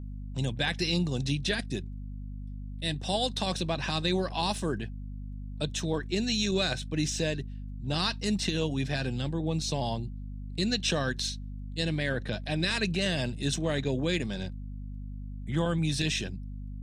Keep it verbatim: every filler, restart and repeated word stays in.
you know, back to England dejected. And Paul talks about how they were offered a tour in the U S, but he said, not until we've had a number one song in the charts in America. And that, again, is where I go, wait a minute. You're a musician.